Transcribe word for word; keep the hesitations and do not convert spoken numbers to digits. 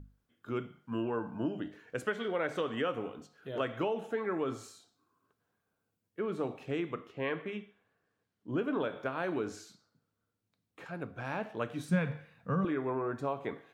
good more movie, especially when I saw the other ones. Yeah. Like Goldfinger was, it was okay but campy. Live and Let Die was kind of bad. Like you said earlier when we were talking,